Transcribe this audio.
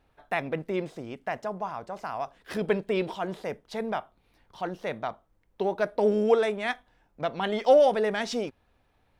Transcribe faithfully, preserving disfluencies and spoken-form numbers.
แต่งเป็นธีมสีแต่เจ้าบ่าวเจ้าสาวอ่ะคือเป็นธีมคอนเซปต์เช่นแบบคอนเซปต์แบบตัวการ์ตูนอะไรเงี้ยแบบมาริโอไปเลยไหมฉีก